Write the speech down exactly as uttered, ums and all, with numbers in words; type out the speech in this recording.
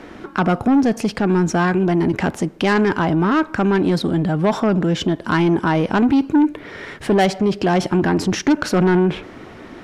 Aber grundsätzlich kann man sagen, wenn eine Katze gerne Ei mag, kann man ihr so in der Woche im Durchschnitt ein Ei anbieten. Vielleicht nicht gleich am ganzen Stück, sondern